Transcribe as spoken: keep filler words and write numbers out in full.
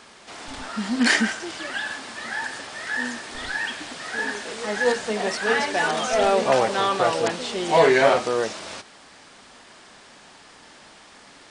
I just think this wingspan is so oh, phenomenal when she... Uh, oh, yeah.